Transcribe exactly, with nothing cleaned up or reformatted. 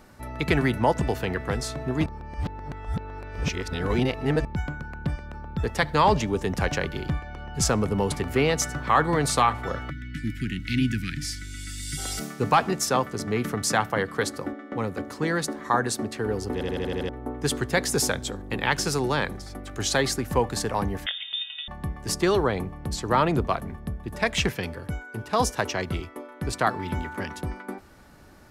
It can read multiple fingerprints and read the technology within Touch I D is some of the most advanced hardware and software we put in any device. The button itself is made from sapphire crystal, one of the clearest, hardest materials available. This protects the sensor and acts as a lens to precisely focus it on your finger. The steel ring surrounding the button detects your finger and tells Touch I D to start reading your print.